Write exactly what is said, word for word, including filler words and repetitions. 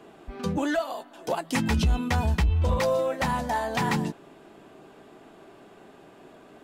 Ulo wakikuchamba, oh la la la.